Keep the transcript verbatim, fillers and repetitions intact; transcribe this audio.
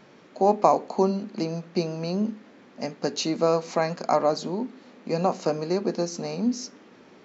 Kuo Pao Kun Lim Pin Min and Percival Frank Aroozoo you are not familiar with these names